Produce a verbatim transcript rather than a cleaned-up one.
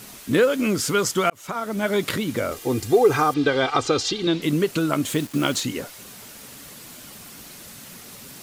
Nirgends wirst du erfahrenere Krieger und wohlhabendere Assassinen in Mittelland finden als hier.